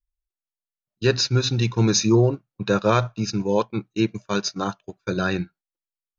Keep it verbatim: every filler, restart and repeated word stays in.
Jetzt müssen die Kommission und der Rat diesen Worten ebenfalls Nachdruck verleihen.